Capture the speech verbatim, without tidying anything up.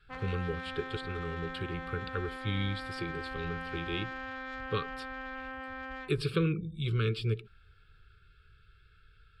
come and watched it just in a normal two D print. I refuse to see this film in three D. But it's a film you've mentioned, like,